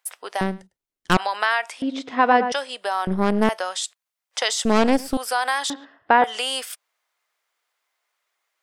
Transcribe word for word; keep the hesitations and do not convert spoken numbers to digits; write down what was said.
بودند، اما مرد هیچ توجهی به آنها نداشت. چشمان سوزانش بر لیف